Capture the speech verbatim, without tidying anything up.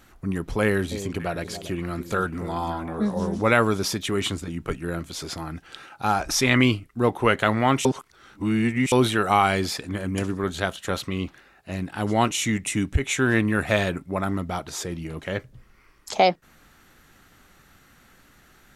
when you're players, you think about executing on third and long or, mm-hmm. or whatever the situations that you put your emphasis on. Uh, Sammy, real quick, I want you to close your eyes, and, and everybody just have to trust me, and I want you to picture in your head what I'm about to say to you, okay? Okay.